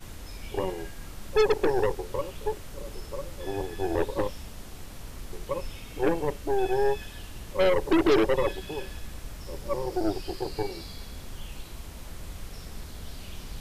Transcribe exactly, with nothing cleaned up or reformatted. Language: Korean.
폴더폰이라든가 이런 것들을 폴더를 해가지고 다른 분들도 조금